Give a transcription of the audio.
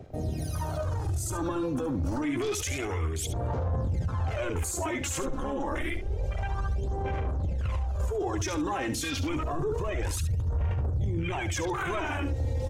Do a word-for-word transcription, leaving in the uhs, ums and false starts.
Summon the bravest heroes and fight for glory. Forge alliances with other players. Unite your clan.